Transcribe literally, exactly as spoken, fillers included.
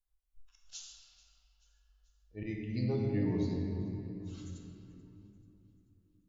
регина грезы